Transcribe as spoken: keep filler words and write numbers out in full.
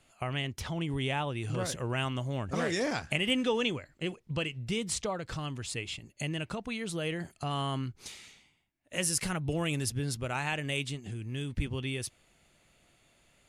our man Tony Reality hosts right. Around the Horn. Oh, yeah. And it didn't go anywhere, it, but it did start a conversation. And then a couple years later, um, as is kind of boring in this business, but I had an agent who knew people at E S P N.